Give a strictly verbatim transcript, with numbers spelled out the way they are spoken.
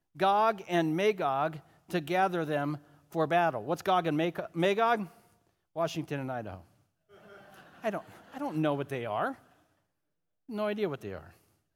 Gog and Magog to gather them for battle. What's Gog and Magog? Washington and Idaho. I don't, I don't know what they are. No idea what they are.